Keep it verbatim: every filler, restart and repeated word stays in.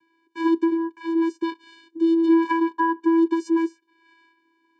相手を介して人間界をオープンいたします。